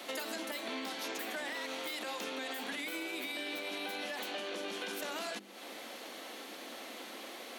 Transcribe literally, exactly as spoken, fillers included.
Doesn't take much to crack it open and bleed.